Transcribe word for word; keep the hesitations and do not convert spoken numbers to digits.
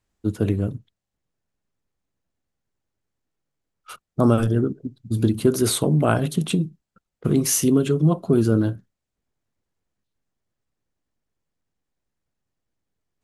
tá ligado? A maioria do- dos brinquedos é só um marketing pra em cima de alguma coisa, né?